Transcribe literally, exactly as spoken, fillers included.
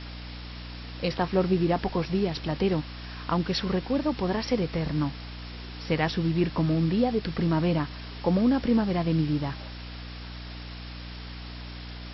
Esta flor vivirá pocos días, Platero, aunque su recuerdo podrá ser eterno. Será su vivir como un día de tu primavera, como una primavera de mi vida.